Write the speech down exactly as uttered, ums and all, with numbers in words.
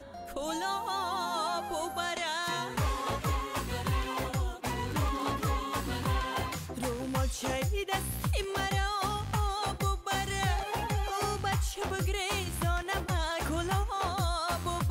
फूलों पोपरा روما شهید است مرا ببره او بچه بگریزانم کلا